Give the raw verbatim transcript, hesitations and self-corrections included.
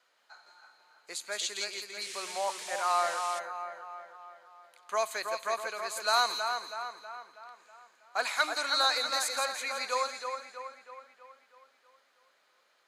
Especially if people mock at our Prophet, the Prophet of Islam. Alhamdulillah, in this country we don't